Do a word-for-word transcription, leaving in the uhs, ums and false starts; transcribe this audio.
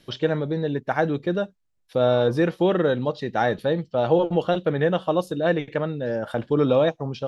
مشكله ما بين الاتحاد وكده، فزير فور الماتش يتعاد، فاهم؟ فهو مخالفه من هنا خلاص، الاهلي كمان خلفوا له اللوائح ومش